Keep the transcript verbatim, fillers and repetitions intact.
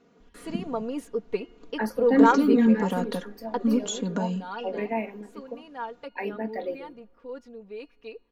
ਸ੍ਰੀ ਮੰਮੀਜ਼ ਉੱਤੇ ਇੱਕ ਪ੍ਰੋਗਰਾਮ ਵੇਖ ਰਿਹਾ ਸੀ ਅਤੇ ਬਾਈ ਸੋਨੇ ਨਾਲ ਢੱਕੀਆਂ ਮੂਰਤੀਆਂ ਦੀ ਖੋਜ ਨੂੰ ਵੇਖ ਕੇ